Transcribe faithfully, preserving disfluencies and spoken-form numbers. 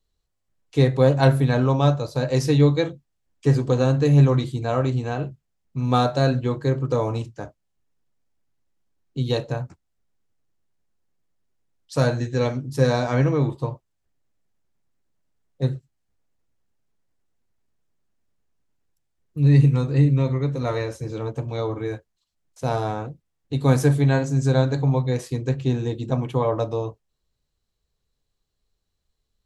que después al final lo mata. O sea, ese Joker, que supuestamente es el original original, mata al Joker protagonista y ya está. O sea, literal, o sea, a mí no me gustó. El- y no, y no creo que te la veas, sinceramente es muy aburrida. O sea, y con ese final, sinceramente, como que sientes que le quita mucho valor a todo.